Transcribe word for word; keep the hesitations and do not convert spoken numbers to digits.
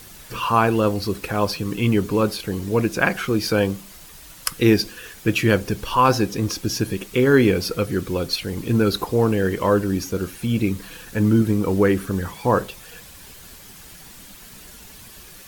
high levels of calcium in your bloodstream. What it's actually saying is that you have deposits in specific areas of your bloodstream, in those coronary arteries that are feeding and moving away from your heart.